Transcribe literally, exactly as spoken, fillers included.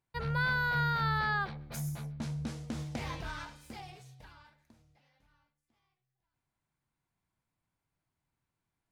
Max! Der Max ist stark.